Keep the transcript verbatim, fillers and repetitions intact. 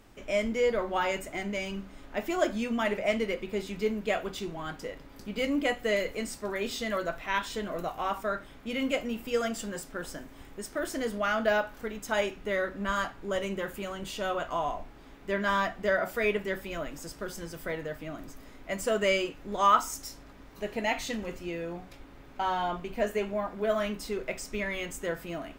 ended or why it's ending. I feel like you might have ended it because you didn't get what you wanted. You didn't get the inspiration or the passion or the offer. You didn't get any feelings from this person. This person is wound up pretty tight. They're not letting their feelings show at all. They're not, they're afraid of their feelings. This person is afraid of their feelings. And so they lost the connection with you um, because they weren't willing to experience their feelings.